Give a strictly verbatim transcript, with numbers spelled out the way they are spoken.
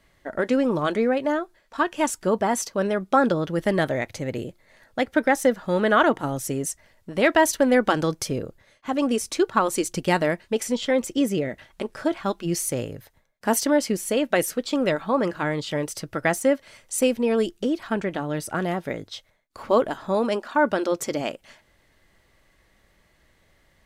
or doing laundry right now? Podcasts go best when they're bundled with another activity. Like Progressive home and auto policies, they're best when they're bundled too. Having these two policies together makes insurance easier and could help you save. Customers who save by switching their home and car insurance to Progressive save nearly eight hundred dollars on average. Quote a home and car bundle today